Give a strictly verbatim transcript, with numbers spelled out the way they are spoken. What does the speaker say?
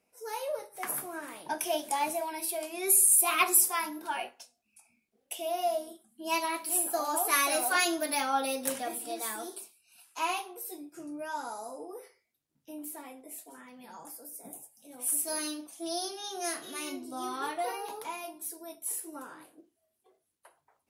play with the slime. Okay, guys, I want to show you the satisfying part. Okay. Yeah, that's and so also, satisfying, but I already dumped it out. Eggs grow inside the slime. It also says. It also so says, I'm cleaning up my bottle. Eggs with slime.